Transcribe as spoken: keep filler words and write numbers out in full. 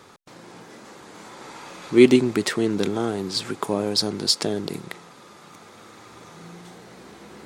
Reading between the lines requires understanding.